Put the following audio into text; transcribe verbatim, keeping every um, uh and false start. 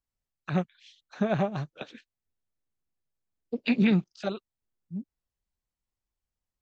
चल।